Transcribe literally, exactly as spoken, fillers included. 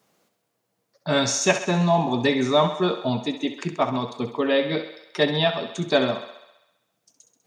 Un certain nombre d'exemples ont été pris par notre collègue Cagnère tout à l'heure.